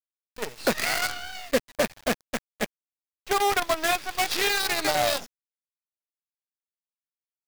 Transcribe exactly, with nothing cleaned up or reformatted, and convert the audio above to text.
fish. Shoot him, Elizabeth, shoot him.